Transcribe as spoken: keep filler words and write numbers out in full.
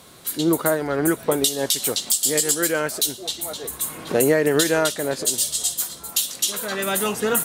You look at him and look upon him in that picture. You hear them ready and something. You hear them ready and kind of something.